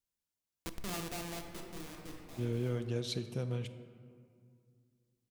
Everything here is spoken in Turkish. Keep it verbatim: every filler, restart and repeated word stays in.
Yo yo gerçekten ben